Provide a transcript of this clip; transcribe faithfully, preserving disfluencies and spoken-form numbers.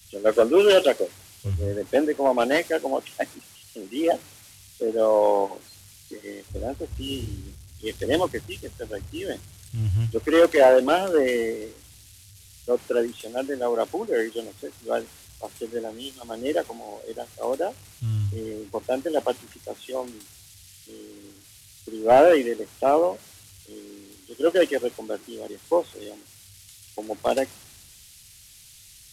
Yo lo conduzco y otra cosa. Uh-huh. Depende cómo amanezca, cómo está el día, pero eh, esperanza sí, y esperemos que sí, que se reactive. Uh-huh. Yo creo que además de lo tradicional de Laura Puller, yo no sé si va a ser de la misma manera como era hasta ahora, uh-huh. eh, importante la participación eh, privada y del Estado. Eh, yo creo que hay que reconvertir varias cosas, digamos, como para